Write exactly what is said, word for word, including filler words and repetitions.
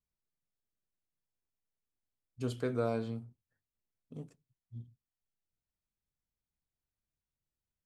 De hospedagem. Entendi.